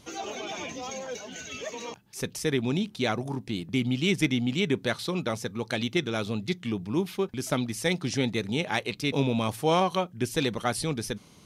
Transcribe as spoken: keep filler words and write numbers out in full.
Cette cérémonie qui a regroupé des milliers et des milliers de personnes dans cette localité de la zone dite Le Blouf, le samedi cinq juin dernier, a été un moment fort de célébration de cette